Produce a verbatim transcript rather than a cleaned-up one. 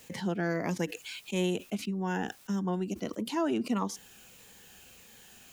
I told her, I was like, hey, if you want, um, when we get to Langkawi, we can also